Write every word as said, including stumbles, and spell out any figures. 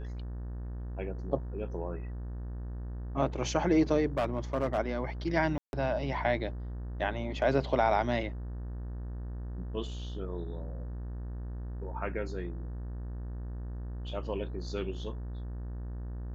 حاجة طب حاجة طبيعية. اه ترشح لي ايه طيب بعد ما اتفرج عليه، او احكي لي عنه كده اي حاجة، يعني مش عايز ادخل على العماية. بص، هو هو حاجة زي، مش عارف أقول لك إزاي بالظبط.